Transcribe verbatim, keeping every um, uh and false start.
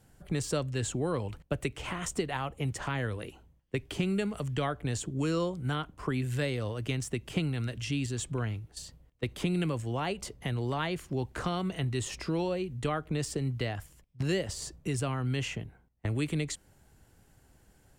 darkness of this world, but to cast it out entirely. The kingdom of darkness will not prevail against the kingdom that Jesus brings. The kingdom of light and life will come and destroy darkness and death. This is our mission, and we can experience